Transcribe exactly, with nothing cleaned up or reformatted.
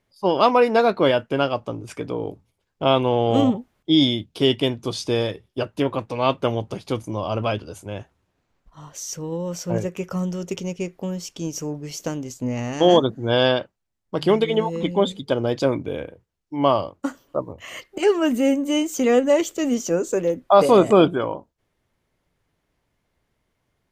そう、あんまり長くはやってなかったんですけど、あの、うん。いい経験としてやってよかったなって思った一つのアルバイトですね。あ、そう、そはい。れだけ感動的な結婚式に遭遇したんですね。そうですね。まあ、基本的に僕結婚式行っへえ。たら泣いちゃうんで、まあ、多分。でも全然知らない人でしょ、それっあ、そうです、て。そうですよ。